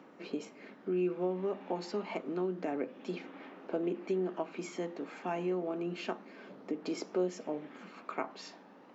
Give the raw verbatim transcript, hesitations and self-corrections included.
His revolver also had no directive permitting officers to fire warning shots to disperse of crowds.